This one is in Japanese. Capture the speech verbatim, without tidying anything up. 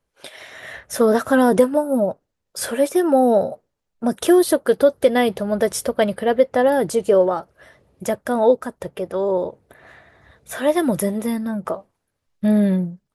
そう、だからでも、それでも、まあ、教職取ってない友達とかに比べたら授業は若干多かったけど、それでも全然なんか、うん。